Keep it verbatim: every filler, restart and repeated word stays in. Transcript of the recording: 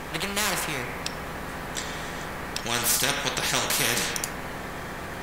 I'm getting out of here. One step? What the hell, kid?